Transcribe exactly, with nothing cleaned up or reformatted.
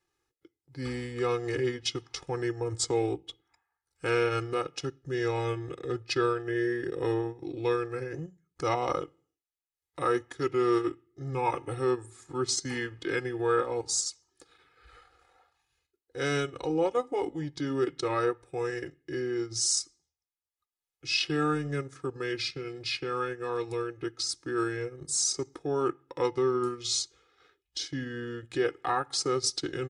the young age of twenty months old. And that took me on a journey of learning that I could have not have received anywhere else. And a lot of what we do at DiaPoint is sharing information, sharing our learned experience, support others to get access to